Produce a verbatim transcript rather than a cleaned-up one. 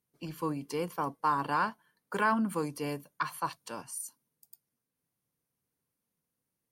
i fwydydd fel bara, grawnfwydydd a thatws.